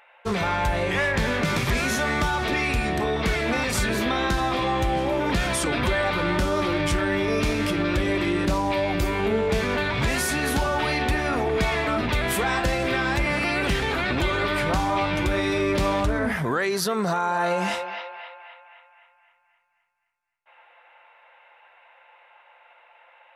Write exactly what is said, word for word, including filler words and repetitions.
high. These are my people and this is my home. So grab another drink and let it all go. This is what we do on a Friday night. Work hard, play harder, raise them high.